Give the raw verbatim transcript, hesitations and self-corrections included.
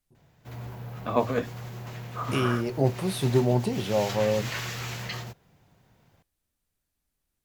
Ah ouais. Et on peut se demander, genre, euh,